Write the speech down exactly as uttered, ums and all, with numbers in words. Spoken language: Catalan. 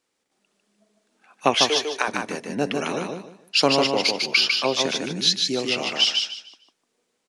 El seu hàbitat natural són els boscos, els jardins i els horts.